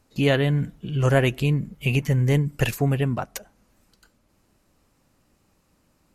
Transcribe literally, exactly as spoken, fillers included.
Whiskyaren lorarekin egiten den perfumeren bat.